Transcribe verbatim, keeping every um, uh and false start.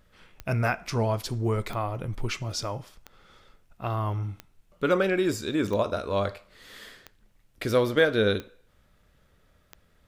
and that drive to work hard and push myself. Um, but I mean, it is it is like that, like, because I was about to